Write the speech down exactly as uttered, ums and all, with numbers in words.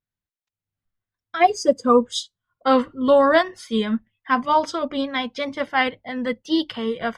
Isotopes of lawrencium have also been identified in the decay of